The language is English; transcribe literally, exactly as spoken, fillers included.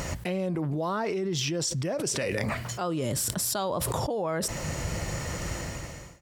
and why it is just devastating. Oh, yes. So, of course,